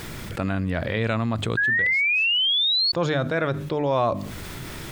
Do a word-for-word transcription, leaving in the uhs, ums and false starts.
ja Eira Noma George Best. Tosiaan tervetuloa